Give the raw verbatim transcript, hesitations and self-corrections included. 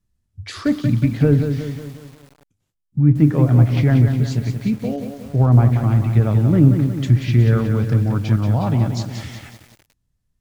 tricky because we think, oh, am I sharing with specific people, or am I trying to get a link to share with a more general audience?